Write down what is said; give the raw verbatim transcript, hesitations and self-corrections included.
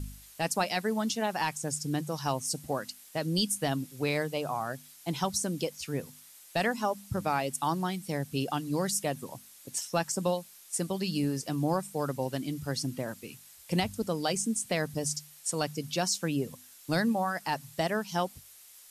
That's why everyone should have access to mental health support that meets them where they are and helps them get through. BetterHelp provides online therapy on your schedule. It's flexible, simple to use, and more affordable than in-person therapy. Connect with a licensed therapist selected just for you. Learn more at better help